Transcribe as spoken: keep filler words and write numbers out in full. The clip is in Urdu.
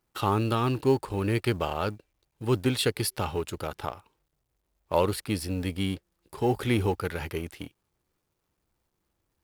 خاندان کو کھونے کے بعد وہ دل شکستہ ہو چکا تھا اور اس کی زندگی کھوکھلی ہو کر رہ گئی تھی۔